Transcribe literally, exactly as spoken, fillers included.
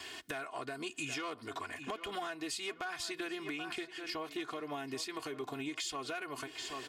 در آدمی ایجاد میکنه. ما تو مهندسی یه بحثی داریم به این که شما یه کار مهندسی میخوای بکنی، یک سازه رو میخوای